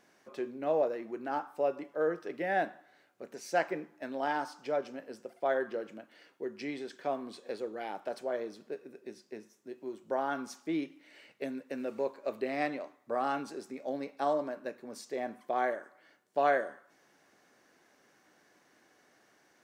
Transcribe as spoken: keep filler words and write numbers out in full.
to Noah that he would not flood the earth again. But the second and last judgment is the fire judgment, where Jesus comes as a wrath. That's why his, his, his, it was bronze feet in, in the book of Daniel. Bronze is the only element that can withstand fire. Fire.